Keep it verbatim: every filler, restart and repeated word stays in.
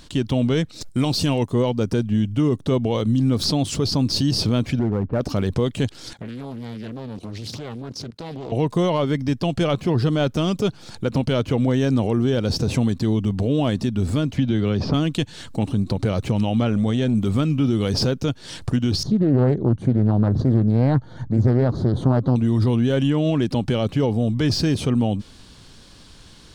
qui est tombé. L'ancien record datait du deux octobre mille neuf cent soixante-six, vingt-huit degrés quatre à l'époque. Lyon vient également d'enregistrer un mois de septembre record avec des températures jamais atteintes. La température moyenne relevée à la station météo de Bron a été de vingt-huit degrés cinq contre une température normale moyenne de vingt-deux degrés sept. Plus de six degrés au-dessus des normales saisonnières. Les averses sont attendues aujourd'hui à Lyon. Les températures vont baisser seulement